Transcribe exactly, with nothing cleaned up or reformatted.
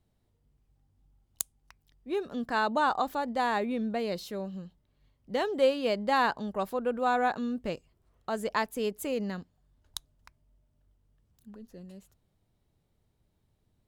Wim nkaabɔ a ɔfa da a wim bɛyɛ hyew ho. Dɛm da yi yɛ da a nkurɔfo dodoɔ ara mpɛ. Ɔdze atseetsee nam.